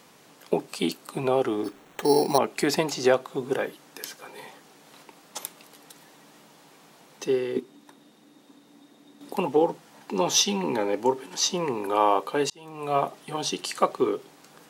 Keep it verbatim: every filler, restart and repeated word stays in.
大きくなるとまあきゅうセンチ弱ぐらいですかね。でこのボールの芯がねボールペンの芯が回芯が よんシー 規格